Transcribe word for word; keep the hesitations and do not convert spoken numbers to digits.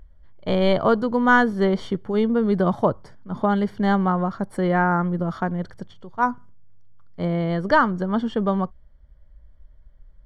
עוד דוגמה זה שיפועים במדרכות, נכון? לפני המעבר חצייה המדרכה נהיית קצת שטוחה, אז גם זה משהו שבמקום